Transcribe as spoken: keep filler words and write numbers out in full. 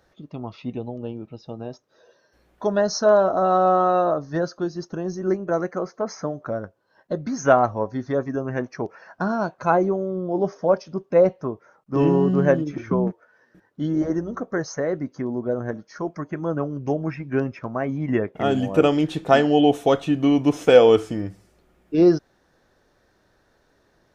Ele tem uma filha, eu não lembro, pra ser honesto. Começa a ver as coisas estranhas e lembrar daquela situação, cara. É bizarro, ó, viver a vida no reality show. Ah, cai um holofote do teto do, do reality show. E ele nunca percebe que o lugar é um reality show porque, mano, é um domo gigante, é uma ilha. Que ah, literalmente cai um holofote do, do céu, assim. Exato.